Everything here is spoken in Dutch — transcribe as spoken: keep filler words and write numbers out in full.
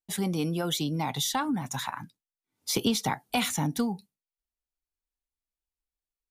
vriendin Josien naar de sauna te gaan. Ze is daar echt aan toe.